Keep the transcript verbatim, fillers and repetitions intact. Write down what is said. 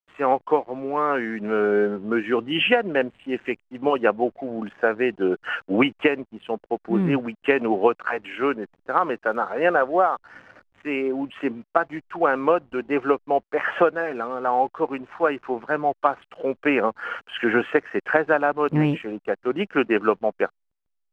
c'est encore moins une euh, mesure d'hygiène, même si effectivement il y a beaucoup, vous le savez, de week-ends qui sont proposés, mmh. week-ends ou retraite jeûne, et cetera. Mais ça n'a rien à voir. C'est, c'est pas du tout un mode de développement personnel. Hein. Là, encore une fois, il faut vraiment pas se tromper, hein, parce que je sais que c'est très à la mode oui. chez les catholiques, le développement personnel.